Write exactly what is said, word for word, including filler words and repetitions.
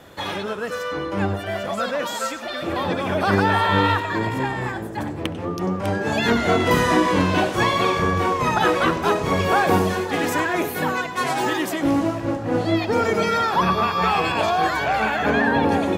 Look at this. Look at this. Did you see me? Did you see me?